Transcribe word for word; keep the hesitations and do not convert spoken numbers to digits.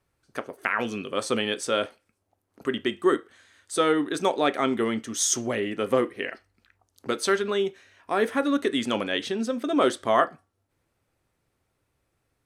a couple of thousand of us. I mean, it's a pretty big group. So it's not like I'm going to sway the vote here. But certainly, I've had a look at these nominations, and for the most part,